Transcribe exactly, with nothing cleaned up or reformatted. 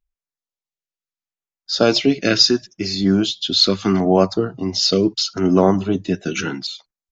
Citric acid is used to soften water in soaps and laundry detergents.